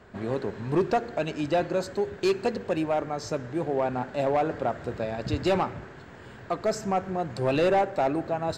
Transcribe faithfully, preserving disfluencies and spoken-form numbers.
હતો। મૃતક અને ઈજાગ્રસ્તો એક જ પરિવારના સભ્યો હોવાના અહેવાલ પ્રાપ્ત થયા છે, જેમાં અકસ્માતમાં ધોલેરા તાલુકાના